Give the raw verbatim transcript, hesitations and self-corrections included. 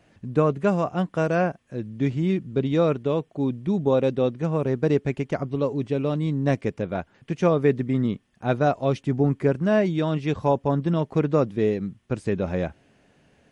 دادگاه انقره دوهی بریار دا که دو بار دادگاه ریبر پکک عبدالله اوجلانی نکته و تو چاوه دبینی اوه آشتی بون کرنه یانجی خواپاندنا کرداد و پرسیده هیا؟